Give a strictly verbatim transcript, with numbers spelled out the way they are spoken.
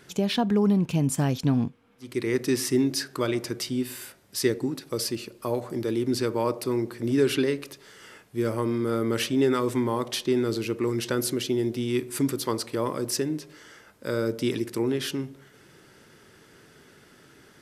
der Schablonenkennzeichnung. Die Geräte sind qualitativ sehr gut, was sich auch in der Lebenserwartung niederschlägt. Wir haben Maschinen auf dem Markt stehen, also Schablonenstandsmaschinen, die fünfundzwanzig Jahre alt sind, die elektronischen.